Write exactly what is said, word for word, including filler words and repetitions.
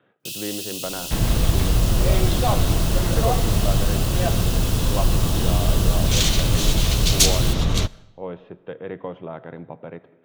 Nyt viimeisimpänä lapsia ja vuosi olisi sitten erikoislääkärin paperit.